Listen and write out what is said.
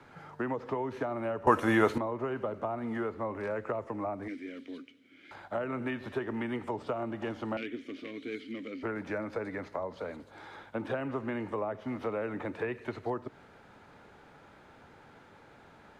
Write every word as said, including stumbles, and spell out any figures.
We must close Shannon Airport to the U S military by banning U S military aircraft from landing at the airport. Ireland needs to take a meaningful stand against America's facilitation of Israeli genocide against Palestine. In terms of meaningful actions that Ireland can take to support the